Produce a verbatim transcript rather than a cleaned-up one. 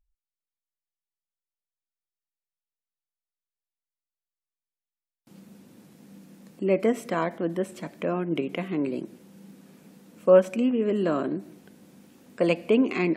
Let us start with this chapter on data handling. Firstly, we will learn collecting and